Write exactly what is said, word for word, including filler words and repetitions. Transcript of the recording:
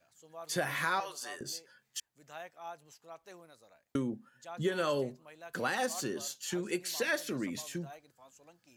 to houses, to, you know, glasses, to accessories, to